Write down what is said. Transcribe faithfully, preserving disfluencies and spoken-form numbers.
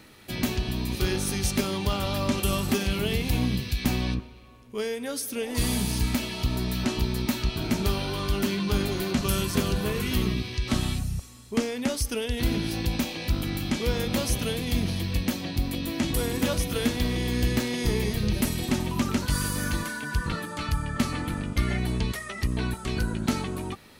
Faces come out of the rain when you're strange. No one remembers your name when you're strange. When you're strange. When you're strange.